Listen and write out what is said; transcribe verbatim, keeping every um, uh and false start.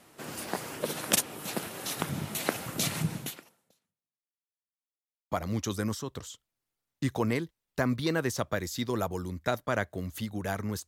Para muchos de nosotros. Y con él también ha desaparecido la voluntad para configurar nuestra